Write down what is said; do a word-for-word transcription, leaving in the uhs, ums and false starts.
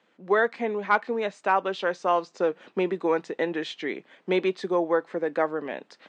where can, how can we establish ourselves to maybe go into industry, maybe to go work for the government,